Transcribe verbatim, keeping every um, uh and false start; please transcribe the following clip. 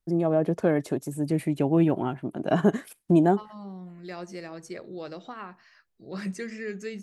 你要不要就退而求其次，就去游个泳啊什么的？你呢？嗯，了解了解。我的话，我就是最